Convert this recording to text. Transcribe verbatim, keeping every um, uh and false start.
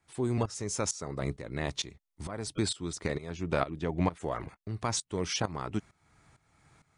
Foi uma sensação da internet. Várias pessoas querem ajudá-lo de alguma forma. Um pastor chamado